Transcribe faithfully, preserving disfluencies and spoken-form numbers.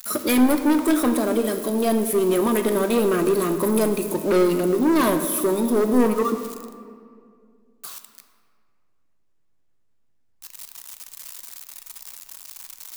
Em nhất nhất quyết không cho nó đi làm công nhân, vì nếu mà để nó đi mà đi làm công nhân thì cuộc đời nó đúng là xuống hố bùn luôn.